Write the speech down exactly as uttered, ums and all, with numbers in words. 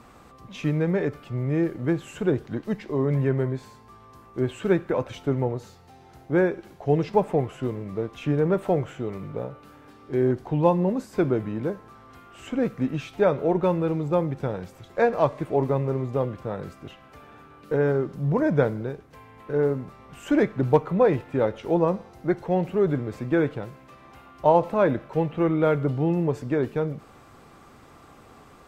çiğneme etkinliği ve sürekli üç öğün yememiz ve sürekli atıştırmamız ve konuşma fonksiyonunda, çiğneme fonksiyonunda e, kullanmamız sebebiyle sürekli işleyen organlarımızdan bir tanesidir. En aktif organlarımızdan bir tanesidir. E, bu nedenle e, sürekli bakıma ihtiyaç olan ve kontrol edilmesi gereken, altı aylık kontrollerde bulunması gereken